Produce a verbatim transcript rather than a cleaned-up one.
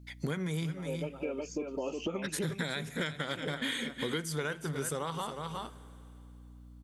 المهم ايه بكتب بالصدفة اصلا. ما كنتش برتب بصراحه.